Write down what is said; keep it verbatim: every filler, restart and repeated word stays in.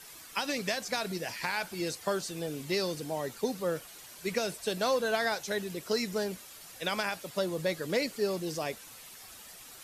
I think that's got to be the happiest person in the deal is Amari Cooper, because to know that I got traded to Cleveland and I'm going to have to play with Baker Mayfield is like,